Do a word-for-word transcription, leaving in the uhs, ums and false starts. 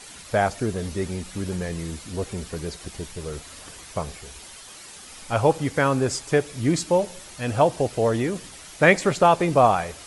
faster than digging through the menus looking for this particular function. I hope you found this tip useful and helpful for you. Thanks for stopping by.